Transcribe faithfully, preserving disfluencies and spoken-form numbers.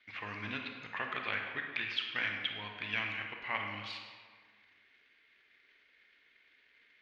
For a minute, the crocodile quickly sprang toward the young hippopotamus.